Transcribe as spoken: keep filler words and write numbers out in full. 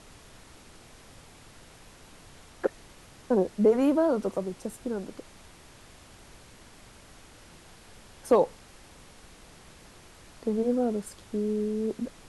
うん、レディーバードとかめっちゃ好きなんだけど。そう。レディーバード好き。